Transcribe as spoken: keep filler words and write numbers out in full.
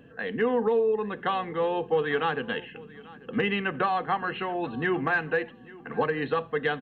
A new role in the Congo for the United Nations. The meaning of Dag Hammarskjöld's new mandate and what he's up against.